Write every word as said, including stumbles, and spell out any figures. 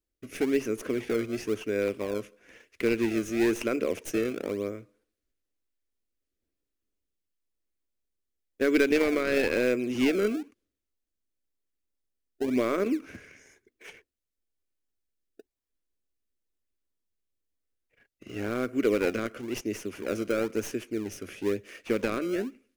Für mich, sonst komme ich glaube ich nicht so schnell rauf. Ich könnte natürlich jetzt jedes Land aufzählen, aber... Ja gut, dann nehmen wir mal ähm, Jemen, Oman, ja gut, aber da, da komme ich nicht so viel, also da, das hilft mir nicht so viel. Jordanien?